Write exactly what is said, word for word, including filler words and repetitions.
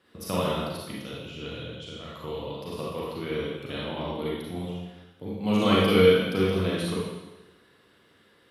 Chcela aj na to spýtať, že že ako to zaportuje priamo algoritmus. Po možno aj to je to je to najskôr